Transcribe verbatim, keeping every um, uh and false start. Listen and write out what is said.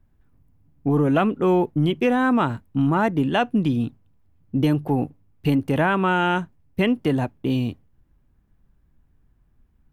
Wuro lamɗo nyiɓiraama maadi laɓndi nden ko pentiraama pente laɓɗe.